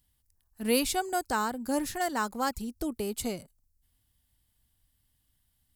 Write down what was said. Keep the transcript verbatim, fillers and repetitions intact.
રેશમનો તાર ઘર્ષણ લાગવાથી તૂટે છે.